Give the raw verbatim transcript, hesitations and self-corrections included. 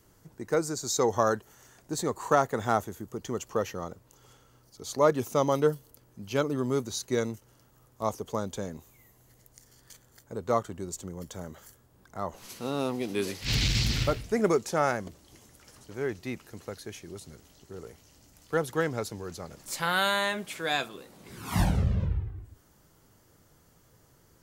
Because this is so hard, this thing will crack in half if you put too much pressure on it. So slide your thumb under and gently remove the skin off the plantain. I had a doctor do this to me one time. Ow. Uh, I'm getting dizzy. But thinking about time, it's a very deep, complex issue, isn't it? Really. Perhaps Graham has some words on it. Time traveling.